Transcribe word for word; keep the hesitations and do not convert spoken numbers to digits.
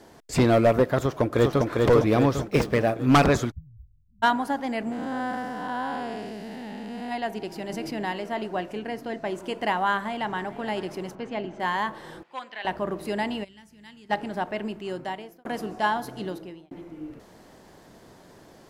sin hablar de casos concretos, concretos podríamos concretos, esperar concretos. más resultados. Vamos a tener de las direcciones seccionales, al igual que el resto del país, que trabaja de la mano con la dirección especializada contra la corrupción a nivel nacional, y es la que nos ha permitido dar estos resultados y los que vienen.